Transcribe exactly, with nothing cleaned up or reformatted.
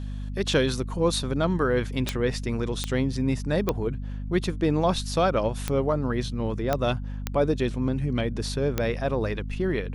It shows the course of a number of interesting little streams in this neighbourhood which have been lost sight of for one reason or the other by the gentleman who made the survey at a later period.